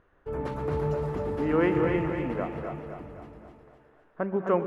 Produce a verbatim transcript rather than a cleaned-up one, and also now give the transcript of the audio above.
비오에이 유에이입니다. 한국 정부